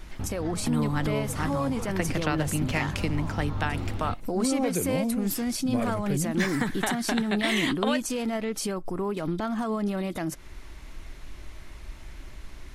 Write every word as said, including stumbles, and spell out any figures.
No, I know, I know. I think I'd rather be in Cancun than Clydebank, but... 오십일 세 존슨 신임 하원의장은 이천십육 년 루이지애나를 지역구로 연방 하원의원에 당선